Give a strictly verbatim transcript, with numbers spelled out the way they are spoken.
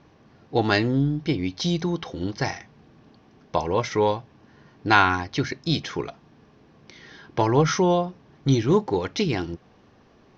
我们便与基督同在。保罗说，那就是益处了。保罗说，你如果这样